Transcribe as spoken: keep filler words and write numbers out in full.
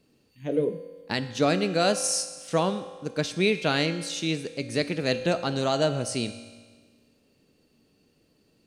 Hello. And joining us from the Kashmir Times, she is the executive editor Anuradha Bhasin.